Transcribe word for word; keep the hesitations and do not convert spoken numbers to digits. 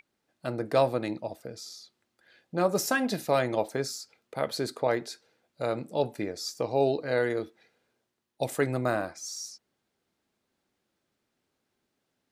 and the governing office. Now the sanctifying office perhaps is quite um, obvious, the whole area of offering the Mass.